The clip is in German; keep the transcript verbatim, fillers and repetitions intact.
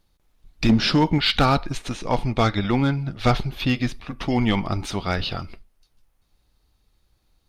Dem Schurkenstaat ist es offenbar gelungen, waffenfähiges Plutonium anzureichern.